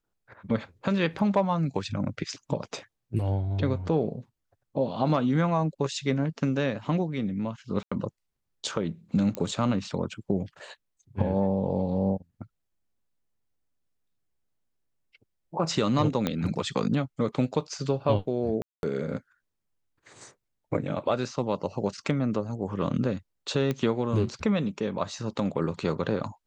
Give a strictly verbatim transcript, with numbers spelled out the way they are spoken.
뭐 현재 평범한 곳이랑은 비슷할 것 같아요. 그리고 어, 또 어, 아마 유명한 곳이긴 할 텐데 한국인 입맛에도 잘 맞춰 있는 곳이 하나 있어가지고 네. 어 똑같이 어, 연남동에 있는 곳이거든요. 그리고 돈코츠도 어, 네. 하고 그 뭐냐 마지서바도 하고 스키맨도 하고 그러는데 제 기억으로는 네. 스키맨이 꽤 맛있었던 걸로 기억을 해요.